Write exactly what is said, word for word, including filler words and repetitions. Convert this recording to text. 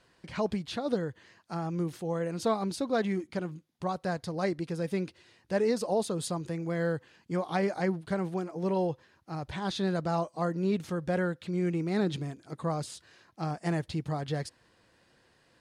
help each other uh, move forward. And so I'm so glad you kind of brought that to light, because I think that is also something where, you know, I, I kind of went a little uh, passionate about our need for better community management across uh, N F T projects.